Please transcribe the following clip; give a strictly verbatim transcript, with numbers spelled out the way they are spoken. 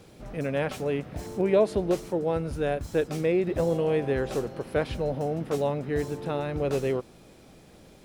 Internationally, we also looked for ones that, that made Illinois their sort of professional home for long periods of time, whether they were